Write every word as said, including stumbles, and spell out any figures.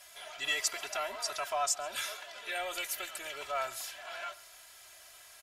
Did you expect the time, such a fast time? Yeah, I was expecting it because